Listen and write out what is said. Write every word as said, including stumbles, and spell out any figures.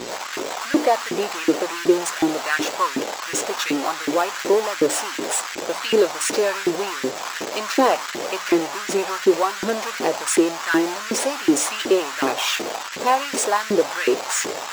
Look at the detail of the readings on the dashboard, the stitching on the white foam leather seats, the feel of the steering wheel. In fact, it can do zero to one hundred at the same time. Mercedes C A. Harry slammed the brakes.